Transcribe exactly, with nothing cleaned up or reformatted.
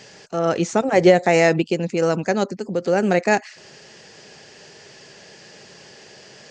Eee, iseng aja kayak bikin film, kan waktu itu kebetulan mereka